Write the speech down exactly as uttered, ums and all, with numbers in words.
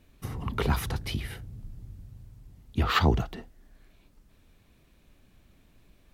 und klafter tief. Ihr schauderte.